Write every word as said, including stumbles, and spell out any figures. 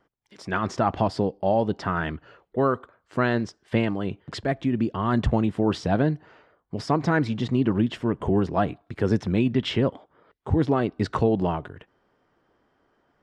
It's nonstop hustle all the time. Work, friends, family expect you to be on twenty-four seven. Well, sometimes you just need to reach for a Coors Light because it's made to chill. Coors Light is cold lagered.